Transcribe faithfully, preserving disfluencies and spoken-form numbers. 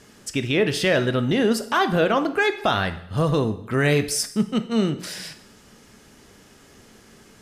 Skid here to share a little news I've heard on the grapevine. Oh, grapes.